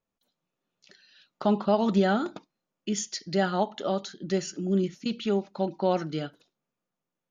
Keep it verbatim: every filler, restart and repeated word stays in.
Concordia ist der Hauptort des Municipio Concordia.